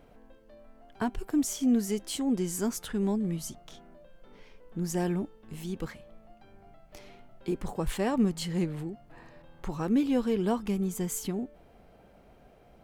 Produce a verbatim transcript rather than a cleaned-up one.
Un peu comme si nous étions des instruments de musique. Nous allons vibrer. Et pourquoi faire, me direz-vous ? Pour améliorer l'organisation